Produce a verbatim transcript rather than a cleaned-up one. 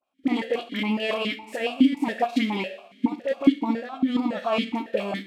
നിലത്തിൽ അരങ്ങേറിയ സൈനിക സംഘർഷങ്ങളെ മൊത്തത്തിൽ ഒന്നാം ലോക മഹായുദ്ധം എന്നും